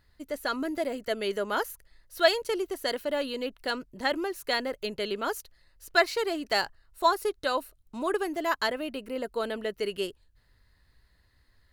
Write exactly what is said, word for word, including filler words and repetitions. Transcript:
సంబంధరహిత మేథోమాస్క్, స్వయంచలిత సరఫరా unit come thermal scanner ఇంటెలిమాస్ట్, స్పర్శరహిత ఫాసిట్ టౌఫ్ మూడు వందల అరవై డిగ్రీల కోణంలో తిరిగే